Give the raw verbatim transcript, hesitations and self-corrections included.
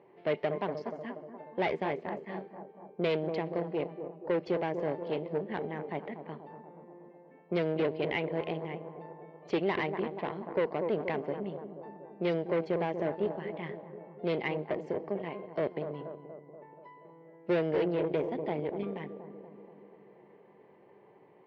với tấm bằng xuất sắc, lại giỏi xã giao, nên trong công việc cô chưa bao giờ khiến Hướng Hạo Nam phải thất vọng. Nhưng điều khiến anh hơi e ngại chính là anh biết rõ cô có tình cảm với mình, nhưng cô chưa bao giờ đi quá đà, nên anh vẫn giữ cô lại ở bên mình. Vương ngữ nhiên để rất tài liệu lên bàn.